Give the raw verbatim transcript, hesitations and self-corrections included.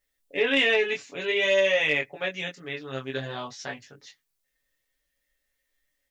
Ele é, ele, ele é comediante mesmo na vida real, Seinfeld.